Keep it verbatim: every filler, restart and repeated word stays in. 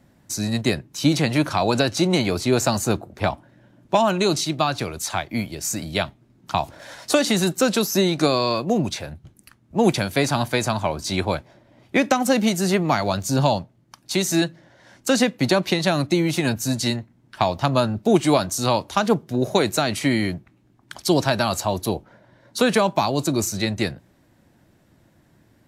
时间点提前去卡位，在今年有机会上市的股票，包含六七八九的采钰也是一样。好，所以其实这就是一个目前目前非常非常好的机会，因为当这批资金买完之后，其实这些比较偏向地域性的资金，好，他们布局完之后，他就不会再去做太大的操作，所以就要把握这个时间点。